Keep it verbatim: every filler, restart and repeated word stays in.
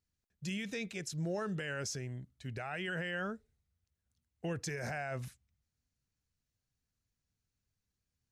Do you think it's more embarrassing to dye your hair or to have